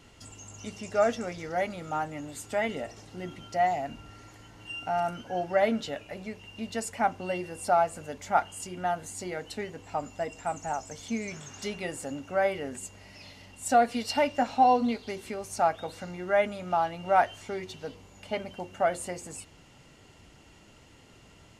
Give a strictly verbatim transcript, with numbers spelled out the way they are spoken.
if you go to a uranium mine in Australia, Olympic Dam, um, or Ranger, you, you just can't believe the size of the trucks, the amount of C O two the pump, they pump out, the huge diggers and graders. So if you take the whole nuclear fuel cycle from uranium mining right through to the chemical processes